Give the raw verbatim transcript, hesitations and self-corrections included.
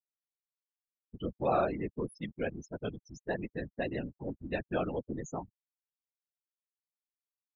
Toutefois, il est possible que l'administrateur du système ait installé un compilateur le reconnaissant.